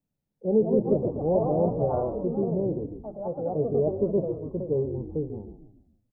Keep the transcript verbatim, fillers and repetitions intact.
In addition, more manpower should be needed as the activists could be imprisoned.